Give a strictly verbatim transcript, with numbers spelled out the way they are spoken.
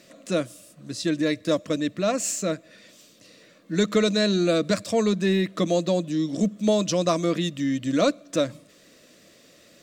Monsieur le directeur, prenez place. Le colonel Bertrand Laudet, commandant du groupement de gendarmerie du, du Lot.